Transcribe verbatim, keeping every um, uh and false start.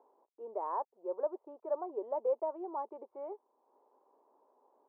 இந்த ஆப் எவ்வளவு சீக்கிரமா எல்லா டேட்டாவையும் மாத்திடுச்சு.